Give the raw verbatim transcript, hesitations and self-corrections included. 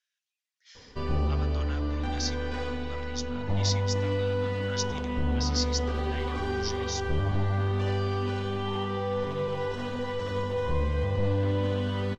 L'abandona progressivament el modernisme i s'instal·la en un estil classicista d'aire burgès.